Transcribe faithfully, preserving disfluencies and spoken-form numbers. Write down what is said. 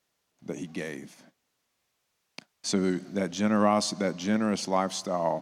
that he gave. So that generosity, that generous lifestyle